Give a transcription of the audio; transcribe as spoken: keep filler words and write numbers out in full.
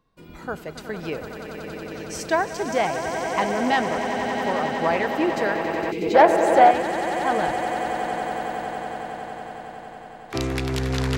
Perfect for you. Start today, and remember, for a brighter future, just say hello.